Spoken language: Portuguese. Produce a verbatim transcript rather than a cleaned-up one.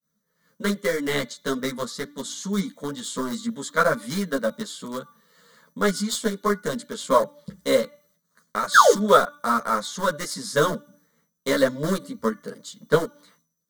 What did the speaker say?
Na internet também você possui condições de buscar a vida da pessoa, mas isso é importante, pessoal. É a sua, a, a sua decisão, ela é muito importante. Então,